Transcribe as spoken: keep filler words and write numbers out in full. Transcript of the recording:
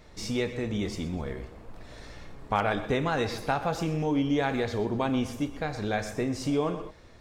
siete diecinueve. Para el tema de estafas inmobiliarias o urbanísticas, la extensión